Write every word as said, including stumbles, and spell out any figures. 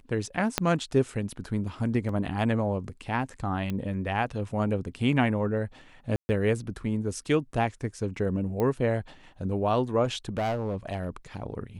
There's as much difference between the hunting of an animal of the cat kind and that of one of the canine order as there is between the skilled tactics of German warfare and the wild rush to battle of Arab cavalry.